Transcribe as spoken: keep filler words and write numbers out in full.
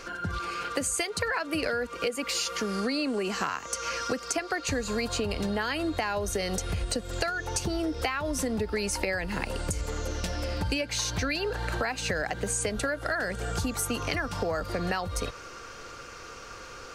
The center of the Earth is extremely hot, with temperatures reaching nine thousand to thirteen thousand degrees Fahrenheit. The extreme pressure at the center of Earth keeps the inner core from melting.